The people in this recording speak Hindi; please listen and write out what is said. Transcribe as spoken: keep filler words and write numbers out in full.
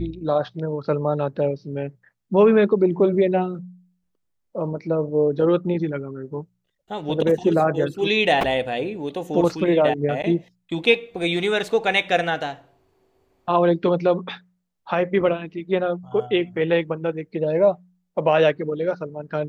लास्ट में वो सलमान आता है उसमें, वो भी मेरे को बिल्कुल भी है ना, अ, मतलब जरूरत नहीं थी लगा मेरे को। हाँ, वो तो मतलब ऐसी फोर्स ला दिया फोर्सफुली ही डाला है भाई, वो तो फोर्सफुली फोर्सफुली डाल डाला दिया है, कि क्योंकि यूनिवर्स को कनेक्ट करना था। हाँ। और एक तो मतलब हाइप भी बढ़ानी थी कि है ना, को एक हाँ, पहले एक बंदा देख के जाएगा और बाद आके बोलेगा सलमान खान